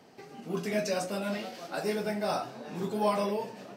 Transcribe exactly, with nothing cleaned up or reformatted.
పూర్తిగా చేస్తానని, అదేవిధంగా మురుకువాడలో